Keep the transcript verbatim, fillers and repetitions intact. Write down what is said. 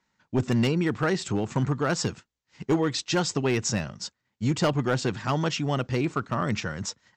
with the Name Your Price tool from Progressive. It works just the way it sounds. You tell Progressive how much you want to pay for car insurance,